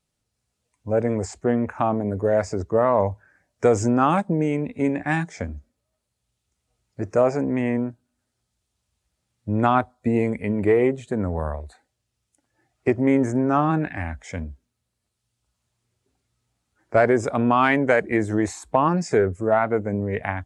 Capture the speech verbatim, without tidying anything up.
letting the spring come and the grasses grow, does not mean inaction. It doesn't mean not being engaged in the world. It means non-action. That is, a mind that is responsive rather than reactive.